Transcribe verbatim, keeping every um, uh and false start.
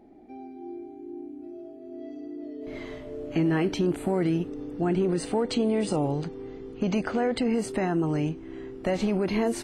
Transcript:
In nineteen forty, when he was fourteen years old, he declared to his family that he would henceforth